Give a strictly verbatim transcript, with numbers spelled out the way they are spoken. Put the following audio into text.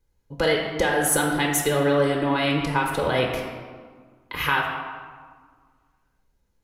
but it does sometimes feel really annoying to have to like have